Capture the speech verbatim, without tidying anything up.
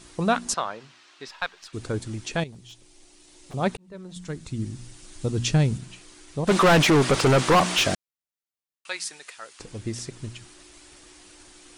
From that time, his habits were totally changed, and I can demonstrate to you that the change, not a gradual but an abrupt change, placed in the character of his signature.